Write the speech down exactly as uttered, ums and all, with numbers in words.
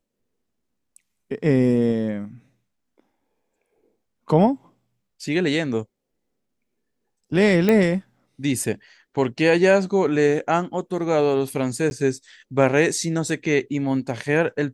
Eh, ¿Cómo? Sigue leyendo. Lee, lee. Dice, ¿por qué hallazgo le han otorgado a los franceses Barré si no sé qué y Montajer el